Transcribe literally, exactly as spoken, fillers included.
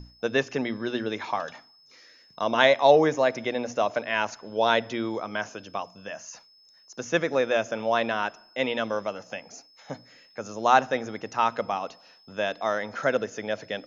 that this can be really, really hard. Um, I always like to get into stuff and ask, why do a message about this? Specifically this, and why not any number of other things? Because there's a lot of things that we could talk about that are incredibly significant